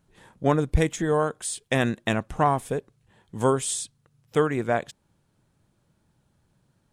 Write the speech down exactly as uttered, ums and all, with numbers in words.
one of the patriarchs and, and a prophet, verse thirty of Acts